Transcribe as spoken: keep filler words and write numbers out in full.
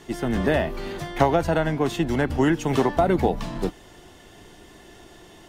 있었는데 벼가 자라는 것이 눈에 보일 정도로 빠르고